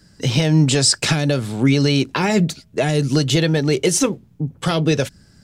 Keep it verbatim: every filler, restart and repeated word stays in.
him just kind of really, I I legitimately, it's the, probably the